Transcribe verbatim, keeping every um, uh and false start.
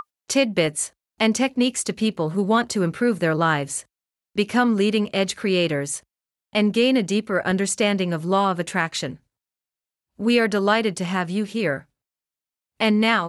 tidbits, and techniques to people who want to improve their lives, become leading-edge creators, and gain a deeper understanding of law of attraction. We are delighted to have you here. And now,